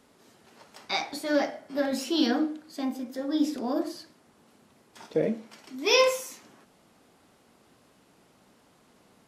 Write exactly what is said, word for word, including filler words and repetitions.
Uh, so it goes here, since it's a resource. Okay. This